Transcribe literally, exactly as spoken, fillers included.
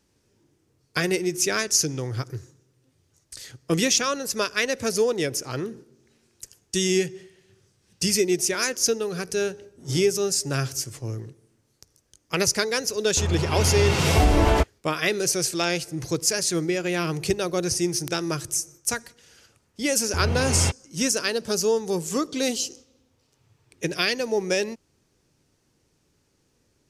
eine Initialzündung hatten. Und wir schauen uns mal eine Person jetzt an, die diese Initialzündung hatte, Jesus nachzufolgen. Und das kann ganz unterschiedlich aussehen. Bei einem ist das vielleicht ein Prozess über mehrere Jahre im Kindergottesdienst und dann macht es zack. Hier ist es anders. Hier ist eine Person, wo wirklich in einem Moment